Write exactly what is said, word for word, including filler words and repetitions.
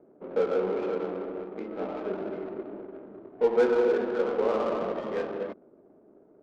Tadeusze, witam wszystkich. Obecny kapłan święty